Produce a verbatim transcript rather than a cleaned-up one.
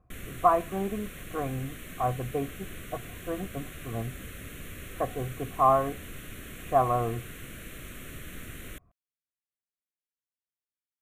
Vibrating strings are the basis of string instruments such as guitars, cellos,